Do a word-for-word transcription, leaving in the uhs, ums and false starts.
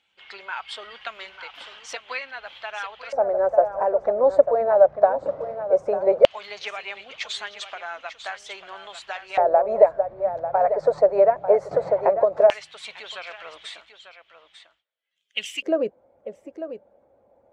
clima, absolutamente. Se pueden adaptar a otras amenazas. A lo que no se pueden adaptar, este, le, hoy les llevaría muchos años para adaptarse y no nos daría a la vida. Para que eso se diera, es encontrar estos sitios de reproducción. El ciclo vital. El ciclo vital.